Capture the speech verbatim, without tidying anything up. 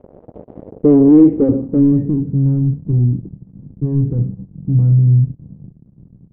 So use the passive nouns to use the money.